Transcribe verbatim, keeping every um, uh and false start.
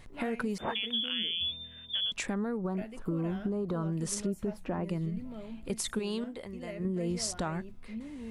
Heracles. A tremor went through Ladon, the sleepless dragon. It screamed and then lay stark.